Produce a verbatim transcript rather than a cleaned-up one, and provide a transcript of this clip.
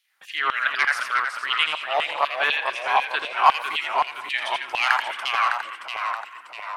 If you're an expert reading, all of it is often enough. You don't have to do black and black.